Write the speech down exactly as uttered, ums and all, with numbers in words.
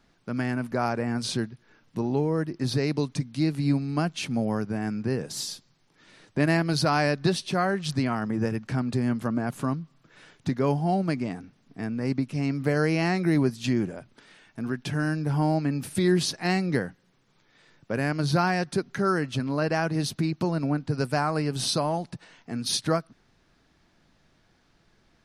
The man of God answered, "The Lord is able to give you much more than this." Then Amaziah discharged the army that had come to him from Ephraim to go home again. And they became very angry with Judah and returned home in fierce anger. But Amaziah took courage and led out his people and went to the valley of Salt and struck